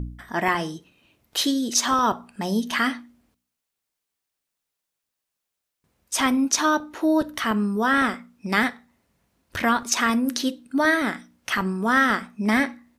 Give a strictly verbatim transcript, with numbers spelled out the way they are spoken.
อะไรที่ชอบไหมคะฉันชอบพูดคำว่านะเพราะฉันคิดว่าคำว่านะ